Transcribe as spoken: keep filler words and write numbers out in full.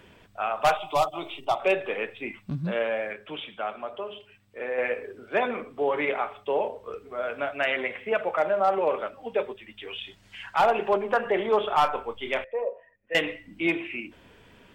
α, βάσει του άρθρου εξήντα πέντε έτσι, mm-hmm. ε, του Συντάγματος, ε, δεν μπορεί αυτό ε, να, να ελεγχθεί από κανένα άλλο όργανο, ούτε από τη δικαιοσύνη. Άρα λοιπόν ήταν τελείως άτομο και γι' αυτό δεν ήρθε